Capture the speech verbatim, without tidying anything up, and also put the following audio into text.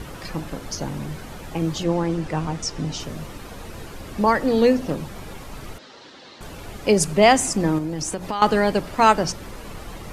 comfort zone and join God's mission. Martin Luther is best known as the father of the Protestant